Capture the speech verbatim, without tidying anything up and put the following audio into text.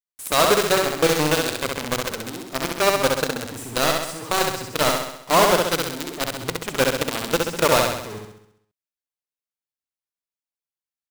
ಸಾವಿರದ ಒಂಬೈನೂರ ಎಪ್ಪತ್ತೊಂಬತ್ತರಲ್ಲಿ ಅಮಿತಾಬ್ ಬಚ್ಚನ್ ನಟಿಸಿದ ಸುಹಾಗ್ ಚಿತ್ರ ಆ ವರ್ಷದಲ್ಲಿ ಅತಿ ಹೆಚ್ಚು ಗಳಿಕೆ ಮಾಡಿದ ಚಿತ್ರವಾಗಿತ್ತು.